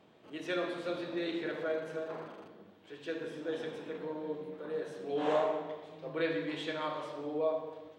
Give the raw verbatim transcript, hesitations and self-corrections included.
Nic, jenom co jsem si ty jejich reference, přečtěte si tady, se chcete, tady je smlouva, ta bude vyvěšená ta smlouva,